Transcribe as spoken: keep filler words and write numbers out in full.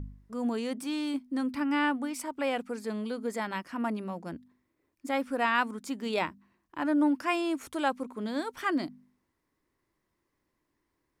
गोमोयो दि नोंथाङा बै साप्लायारफोरजों लोगो जाना खामानि मावगोन, जायफोरा आब्रुथि गैया आरो नंखाय फुथुलाफोरखौनो फानो।